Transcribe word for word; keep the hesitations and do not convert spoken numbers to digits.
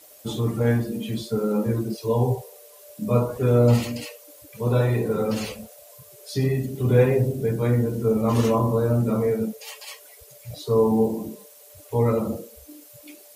surface, which is a little bit slow. But uh, what I uh, see today, they play with the number one player, Damir. So for a